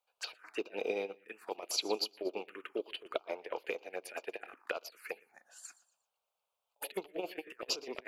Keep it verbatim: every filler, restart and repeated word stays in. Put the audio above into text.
tragt ihr dann in den Informationsbogen Bluthochdruck ein, der auf der Internetseite der Abda zu finden ist. Auf dem Bogen findet ihr außerdem